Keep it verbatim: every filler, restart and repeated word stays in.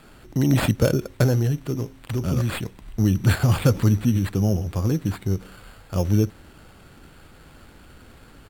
municipale à la mairie d'opposition. Oui, alors la politique justement, on va en parler, puisque alors vous êtes